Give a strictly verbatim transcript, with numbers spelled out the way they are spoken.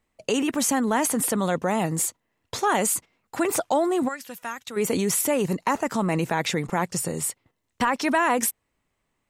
eighty percent less than similar brands. Plus, Quince only works with factories that use safe and ethical manufacturing practices. Pack your bags